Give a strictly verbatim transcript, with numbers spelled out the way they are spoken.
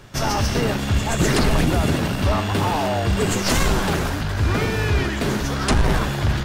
About this, I've been doing nothing from all this time.